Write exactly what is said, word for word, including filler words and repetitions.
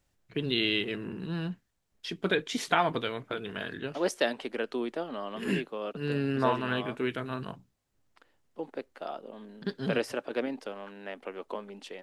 Quindi mm, ci, pote- ci stava, potevano fare di meglio. Ma questa è anche gratuita o no? Non mi ricordo. Mm, Mi sa no, di non è no. gratuita, no, no. Un po' un peccato. non- Per Mm-mm. essere a pagamento non è proprio convincente.